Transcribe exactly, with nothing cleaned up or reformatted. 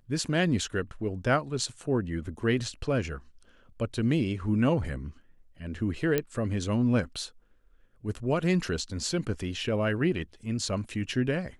This manuscript will doubtless afford you the greatest pleasure, but to me, who know him, and who hear it from his own lips, with what interest and sympathy shall I read it in some future day?